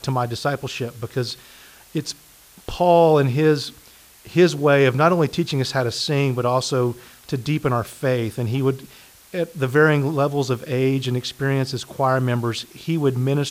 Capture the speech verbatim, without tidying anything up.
to my discipleship, because it's Paul and his his way of not only teaching us how to sing, but also to deepen our faith. And he would, at the varying levels of age and experience as choir members, he would minister